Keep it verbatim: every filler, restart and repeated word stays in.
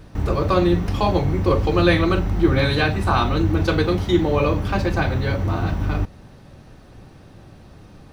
แต่ว่าตอนนี้พ่อผมเพิ่งตรวจพบมะเร็งแล้วมันอยู่ในระยะที่สามแล้วมันจำเป็นต้องคีโมแล้วค่าใช้จ่ายมันเยอะมากครับ